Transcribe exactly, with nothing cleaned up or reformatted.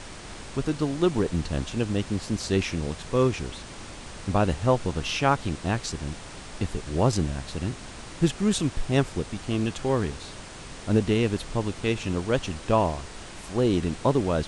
with a deliberate intention of making sensational exposures. And by the help of a shocking accident, if it was an accident, his gruesome pamphlet became notorious. On the day of its publication, a wretched dog, flayed and otherwise